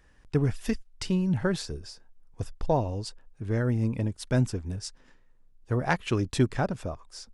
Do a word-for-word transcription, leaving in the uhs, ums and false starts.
There were fifteen hearses, with palls varying in expensiveness. There were actually two catafalques,